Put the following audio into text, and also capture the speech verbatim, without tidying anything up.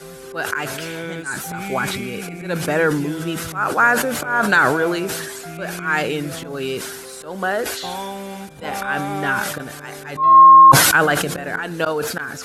but I cannot stop watching it. Is it a better movie plot-wise than Five? Not really, but I enjoy it so much that I'm not gonna. I, I, I like it better. I know it's not as